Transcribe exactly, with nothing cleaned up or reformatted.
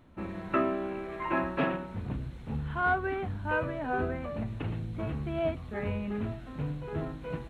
Hurry, hurry, hurry, take the A train.